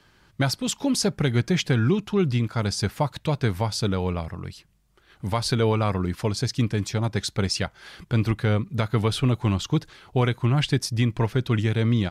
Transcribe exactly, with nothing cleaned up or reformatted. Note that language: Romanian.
Mi-a spus cum se pregătește lutul din care se fac toate vasele olarului. Vasele olarului, folosesc intenționat expresia, pentru că, dacă vă sună cunoscut, o recunoașteți din profetul Ieremia,